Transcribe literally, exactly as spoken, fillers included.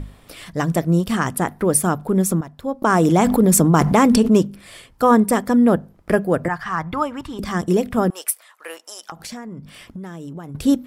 หลังจากนี้ค่ะจะตรวจสอบคุณสมบัติทั่วไปและคุณสมบัติด้านเทคนิคก่อนจะกำหนดประกวดราคาด้วยวิธีทางอิเล็กทรอนิกส์หรือ e-auction ในวันที่